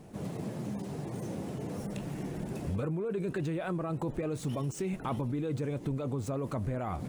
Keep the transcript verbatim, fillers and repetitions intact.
Bermula dengan kejayaan merangkul Piala Subangsih apabila jaringan tunggal Gonzalo Cabrera